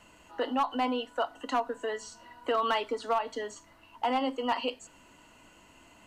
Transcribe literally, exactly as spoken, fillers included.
but not many ph- photographers, filmmakers, writers, and anything that hits